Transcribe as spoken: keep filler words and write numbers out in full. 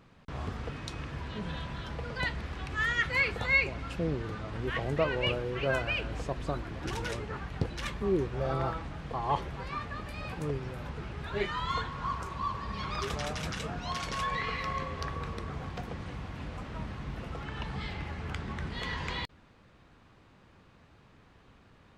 青魚要講得喎，你真係濕身唔掂喎。咦，靚啊！嚇！哎呀！